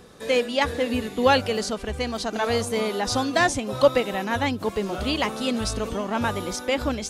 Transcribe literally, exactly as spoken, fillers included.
Este viaje virtual que les ofrecemos a través de las ondas en COPE Granada, en COPE Motril, aquí en nuestro programa del Espejo, en este